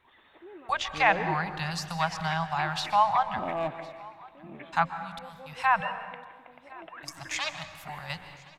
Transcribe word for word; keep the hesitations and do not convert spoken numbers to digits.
Which category does the West Nile virus fall under? Uh, How can you tell if you have it? Is the treatment for it